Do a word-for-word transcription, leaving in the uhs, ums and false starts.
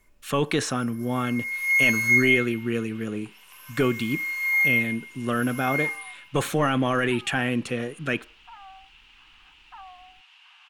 focus on one and really, really, really go deep and learn about it before I'm already trying to like